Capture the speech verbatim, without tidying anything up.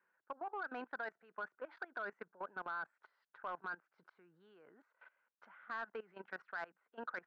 But what will it mean for those people, especially those who bought in the last twelve months to two years, to have these interest rates increase